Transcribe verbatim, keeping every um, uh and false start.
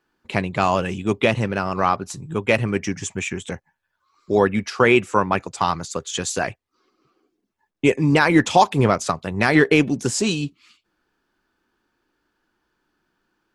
Kenny Golladay. You go get him an Allen Robinson. You go get him a Juju Smith-Schuster. Or you trade for a Michael Thomas, let's just say. Now you're talking about something. Now you're able to see